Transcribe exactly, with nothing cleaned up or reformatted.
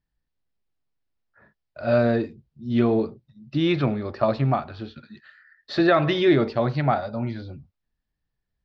呃，有第一种有条形码的是什么？世界上第一个有条形码的东西是什么？